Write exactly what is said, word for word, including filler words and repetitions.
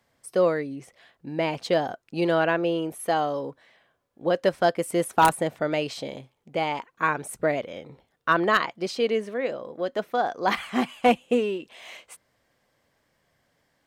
stories match up. You know what I mean? So what the fuck is this false information that I'm spreading? I'm not. This shit is real. What the fuck? Like,